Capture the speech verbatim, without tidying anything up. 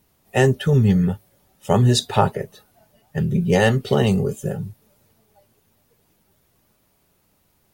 Antumim from his pocket and began playing with them.